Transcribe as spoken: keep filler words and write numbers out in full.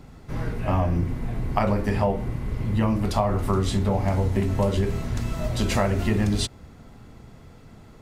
Um, I'd like to help young photographers who don't have a big budget to try to get into